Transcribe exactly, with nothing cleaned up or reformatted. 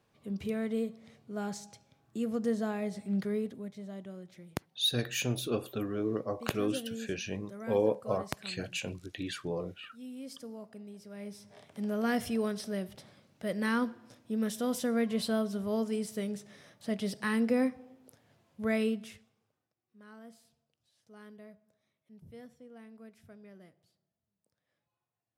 impurity, lust, evil desires, and greed, which is idolatry. Sections of the river are because closed to these, fishing or are catching with these waters. You used to walk in these ways in the life you once lived, but now you must also rid yourselves of all these things, such as anger, rage, malice, slander, and filthy language from your lips.